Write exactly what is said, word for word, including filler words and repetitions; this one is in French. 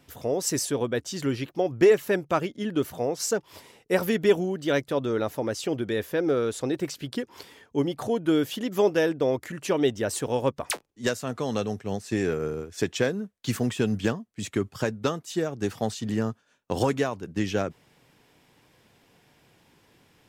France et se rebaptise logiquement B F M Paris Île-de-France. Hervé Bérou, directeur de l'information de B F M, s'en est expliqué au micro de Philippe Vandel dans Culture Média sur Europe un. Il y a cinq ans, on a donc lancé euh, cette chaîne qui fonctionne bien puisque près d'un tiers des Franciliens regardent déjà